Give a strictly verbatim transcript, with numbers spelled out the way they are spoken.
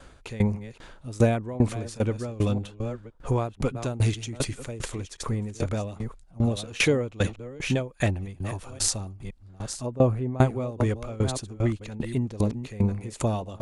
king, as they had wrongfully said of Roland, who had but done his duty faithfully to Queen Isabella, and was assuredly no enemy of her son, although he might well be opposed to the weak and indolent king his father.